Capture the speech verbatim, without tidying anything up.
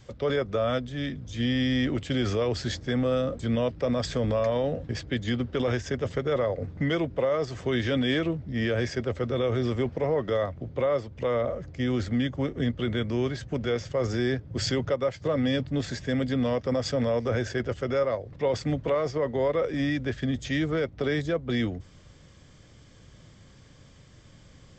obrigatoriedade de utilizar o sistema de nota nacional expedido pela Receita Federal. O primeiro prazo foi janeiro e a Receita Federal resolveu prorrogar o prazo para que os microempreendedores pudessem fazer o seu cadastramento no sistema de nota nacional da Receita Federal. O próximo prazo agora e definitivo é três de abril.